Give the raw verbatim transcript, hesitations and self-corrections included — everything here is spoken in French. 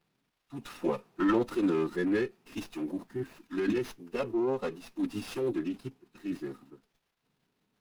Toutefois, l'entraîneur rennais, Christian Gourcuff, le laisse d'abord à disposition de l'équipe réserve.